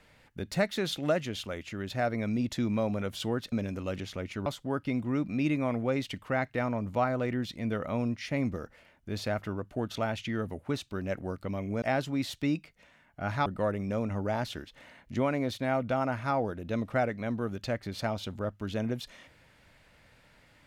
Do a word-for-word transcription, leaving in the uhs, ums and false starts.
The Texas legislature is having a Me Too moment of sorts. In the legislature, House working group meeting on ways to crack down on violators in their own chamber. This after reports last year of a whisper network among women. As we speak, uh, how regarding known harassers. Joining us now, Donna Howard, a Democratic member of the Texas House of Representatives.